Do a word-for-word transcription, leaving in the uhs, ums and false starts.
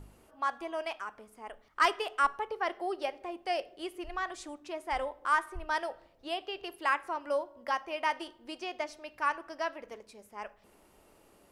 మధ్యలోనే ఆపేశారు. అయితే అప్పటి వరకు ఎంతైతే ఈ సినిమాను షూట్ చేశారో ఆ సినిమాను ఏటీటీ ప్లాట్ఫామ్లో గతేడాది విజయదశమి కానుకగా విడుదల చేశారు.